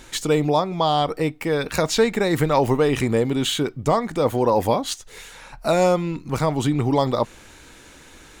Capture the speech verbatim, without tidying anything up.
extreem lang, maar ik uh, ga het zeker even in overweging nemen. Dus uh, dank daarvoor alvast. Um, we gaan wel zien hoe lang de